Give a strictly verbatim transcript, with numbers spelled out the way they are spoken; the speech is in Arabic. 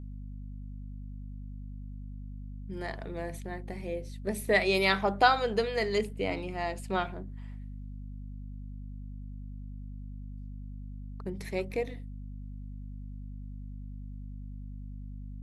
لا ما سمعتهاش، بس يعني هحطها من ضمن الليست، يعني هسمعها. كنت فاكر.